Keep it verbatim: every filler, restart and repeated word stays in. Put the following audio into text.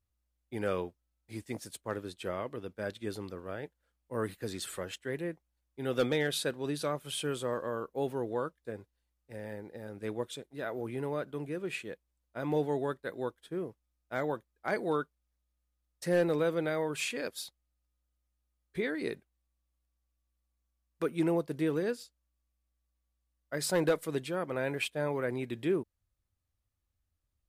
you know, he thinks it's part of his job or the badge gives him the right, or because he's frustrated. You know, the mayor said, well, these officers are, are overworked and, and, and they work. So, yeah, well, you know what? Don't give a shit. I'm overworked at work too. I work, I work ten, eleven hour shifts, period. But you know what the deal is? I signed up for the job and I understand what I need to do.